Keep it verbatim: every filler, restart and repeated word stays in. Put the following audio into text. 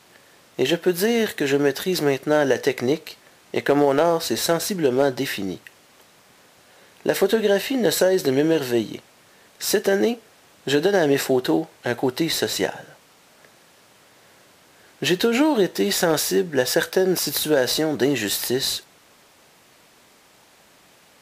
Et je peux dire que je maîtrise maintenant la technique et que mon art s'est sensiblement défini. La photographie ne cesse de m'émerveiller. Cette année, je donne à mes photos un côté social. J'ai toujours été sensible à certaines situations d'injustice